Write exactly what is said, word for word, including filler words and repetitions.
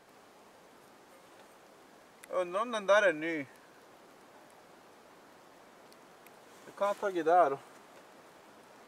Oh, non andare nu. Du kan ta gitar.